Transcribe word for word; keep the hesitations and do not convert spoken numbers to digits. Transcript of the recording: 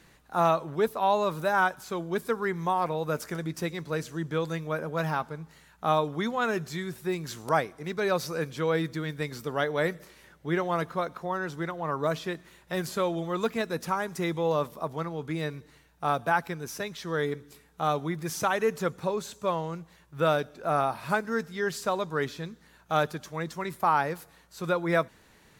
Uh, with all of that, so with the remodel that's going to be taking place, rebuilding what, what happened, uh, we want to do things right. Anybody else enjoy doing things the right way? We don't want to cut corners. We don't want to rush it. And so when we're looking at the timetable of, of when it will be in uh, back in the sanctuary, uh, we've decided to postpone the uh, hundredth year celebration uh, to twenty twenty-five so that we have